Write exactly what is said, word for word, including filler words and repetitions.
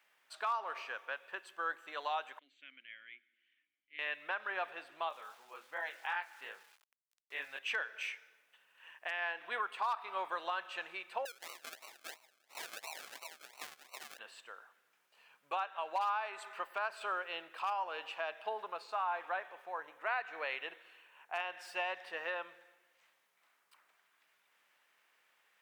scholarship at Pittsburgh Theological Seminary in memory of his mother, who was very active in the church. And we were talking over lunch, and he told me, minister. But a wise professor in college had pulled him aside right before he graduated and said to him,